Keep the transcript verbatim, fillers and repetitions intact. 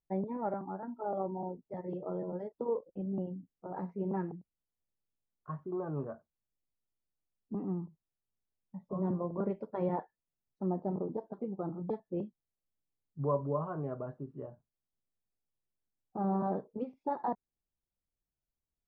Katanya orang-orang kalau mau cari oleh-oleh tuh ini eh, asinan. Asinan nggak? Mm-mm. Asinan Oh, Bogor itu kayak semacam rujak tapi bukan rujak sih. buah-buahan ya basisnya. Eh, bisa